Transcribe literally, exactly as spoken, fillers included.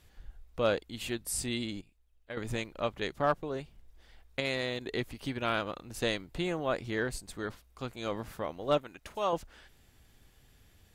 but you should see everything update properly. And if you keep an eye on the same P M light here, since we're clicking over from eleven to twelve,